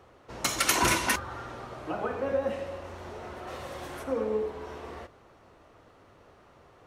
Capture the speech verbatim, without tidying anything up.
Lightweight, baby. Let's go.